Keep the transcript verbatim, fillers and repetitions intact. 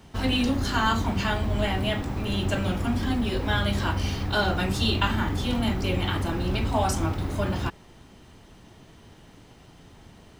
พอดีลูกค้าของทางโรงแรมเนี่ยมีจำนวนค่อนข้างเยอะมากเลยค่ะเออบางทีอาหารที่โรงแรมเจมเนี่ยอาจจะมีไม่พอสำหรับทุกคนนะคะ